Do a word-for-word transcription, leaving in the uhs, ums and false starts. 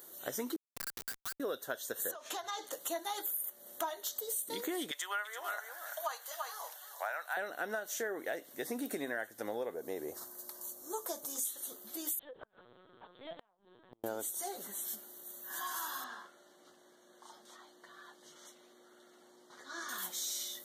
I think you'll be able to touch the fish. So can I can I punch these things? You can. You can do whatever you want. Oh, I did. Well, I don't. I don't. I'm not sure. I, I think you can interact with them a little bit, maybe. Look at these these yeah, things. Oh my God! Gosh.